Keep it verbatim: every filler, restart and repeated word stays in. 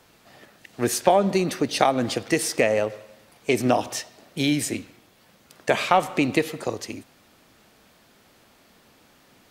Responding to a challenge of this scale is not easy. There have been difficulties.